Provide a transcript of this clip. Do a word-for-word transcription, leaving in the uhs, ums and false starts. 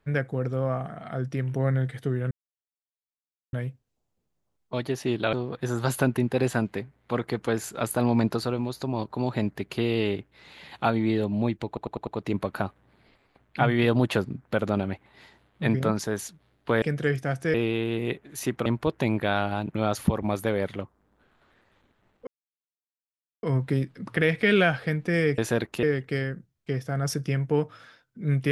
de acuerdo a- al tiempo en el que estuvieron ahí. Oye, sí, la verdad, eso es bastante interesante, porque pues hasta el momento solo hemos tomado como gente que ha vivido muy poco, poco poco tiempo acá. Ha Mm, vivido mucho, perdóname. ok. Entonces, pues, ¿Que entrevistaste? eh, si por tiempo tenga nuevas formas de verlo. ¿O que crees que la gente Puede ser que que, que, que están hace tiempo mm,